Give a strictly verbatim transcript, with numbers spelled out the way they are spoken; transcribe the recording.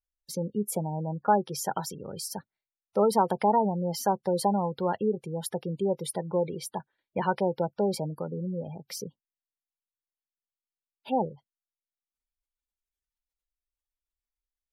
itsenäinen kaikissa asioissa. Toisaalta käräjämies saattoi sanoutua irti jostakin tietystä godista ja hakeutua toisen godin mieheksi. Hell.